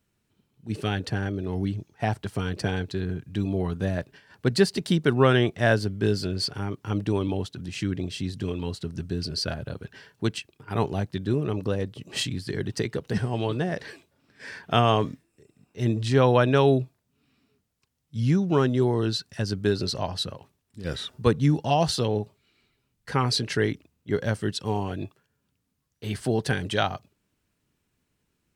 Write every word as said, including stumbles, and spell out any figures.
we find time and or we have to find time to do more of that. But just to keep it running as a business, I'm I'm doing most of the shooting. She's doing most of the business side of it, which I don't like to do, and I'm glad she's there to take up the helm on that. Um, and Joe, I know you run yours as a business also. Yes. But you also concentrate your efforts on a full-time job.